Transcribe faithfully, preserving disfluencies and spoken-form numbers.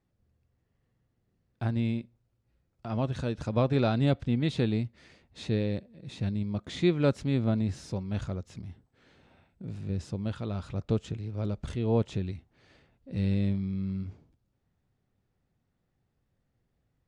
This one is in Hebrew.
אני, אמרתי לך, התחברתי לאני הפנימי שלי, ש, שאני מקשיב לעצמי ואני סומך על עצמי. וסומך על ההחלטות שלי ועל הבחירות שלי.